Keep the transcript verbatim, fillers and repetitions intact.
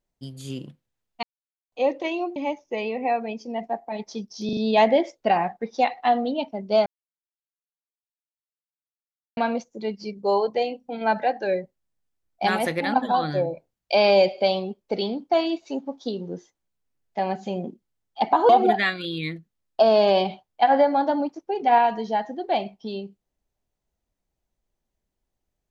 De... Eu tenho receio realmente nessa parte de adestrar, porque a a minha cadela é uma mistura de Golden com Labrador. É Nossa, mais que um grandona. Labrador. É, tem trinta e cinco quilos. Então, assim, é Pobre parruda. da minha. É, ela demanda muito cuidado já, tudo bem, que